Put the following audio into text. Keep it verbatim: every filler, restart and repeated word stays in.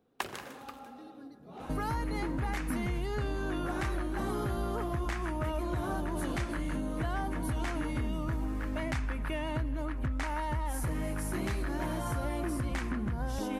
Running back to you. Love to you. Love to you. Baby girl, know you mine. Sexy love. Sexy love.